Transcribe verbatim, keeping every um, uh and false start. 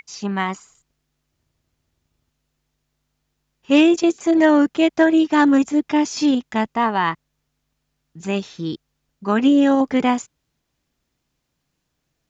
します。平日の受け取りが難しい方は、ぜひご利用ください。